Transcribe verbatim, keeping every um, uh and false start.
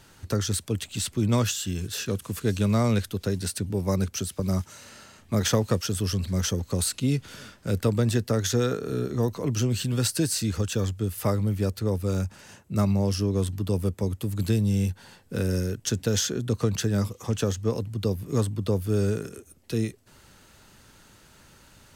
także z polityki spójności, z środków regionalnych tutaj dystrybuowanych przez pana marszałka, przez Urząd Marszałkowski. To będzie także rok olbrzymich inwestycji, chociażby farmy wiatrowe na morzu, rozbudowę portu w Gdyni, czy też dokończenia chociażby odbudowy, rozbudowy tej